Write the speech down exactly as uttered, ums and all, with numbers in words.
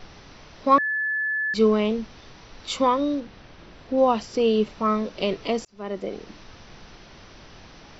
Huang Zhuan, Chuang Hua Se Fang, and S. Varadhan.